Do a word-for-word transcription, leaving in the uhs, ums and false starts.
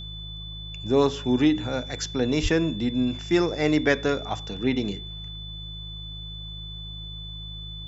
Those who read her explanation didn't feel any better after reading it.